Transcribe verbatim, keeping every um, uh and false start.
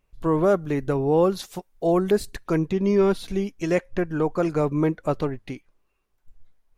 Probably the world's oldest continuously elected local government authority.